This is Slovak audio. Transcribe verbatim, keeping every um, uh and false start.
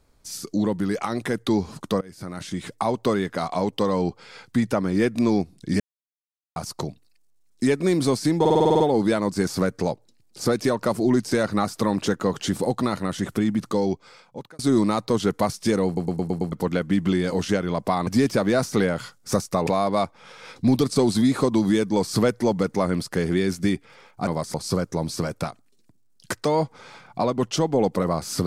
urobili anketu, v ktorej sa našich autoriek a autorov pýtame jednu otázku. Jedným zo symbolov Vianoc je svetlo. Svetielka v uliciach, na stromčekoch či v oknách našich príbytkov odkazujú na to, že pastierov podľa Biblie ožiarila Pán. Dieťa v jasliach sa stal sláva, mudrcov z východu viedlo svetlo betlehemskej hviezdy a novaslo svetlom sveta. Kto alebo čo bolo pre vás svetlo?